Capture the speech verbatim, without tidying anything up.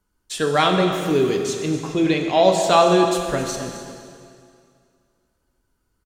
Surrounding fluids, including all solutes present.